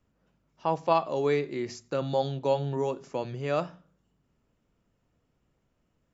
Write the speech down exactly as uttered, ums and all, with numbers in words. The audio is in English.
how far away is Temenggong Road from here?